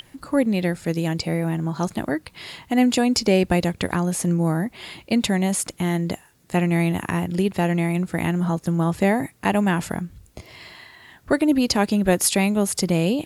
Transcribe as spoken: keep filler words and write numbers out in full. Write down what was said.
coordinator for the Ontario Animal Health Network, and I'm joined today by Doctor Alison Moore, internist and veterinarian, uh, lead veterinarian for animal health and welfare at OMAFRA. We're going to be talking about strangles today,